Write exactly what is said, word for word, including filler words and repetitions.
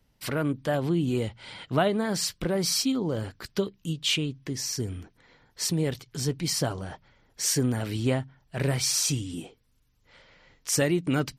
фронтовые. Война спросила, кто и чей ты сын. Смерть записала: сыновья России. Царит над